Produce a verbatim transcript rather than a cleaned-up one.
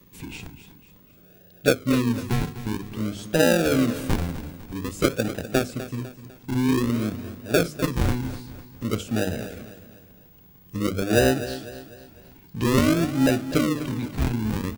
efficient. That means that to start with a certain capacity, you need less degrees the smaller. With the length, the road might tend to become